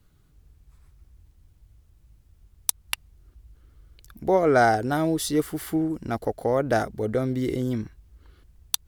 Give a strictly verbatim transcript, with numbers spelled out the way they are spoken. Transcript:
Ball a n'ahosu yɛ fufuw na kɔkɔɔ da bɔdɔm bi enyim.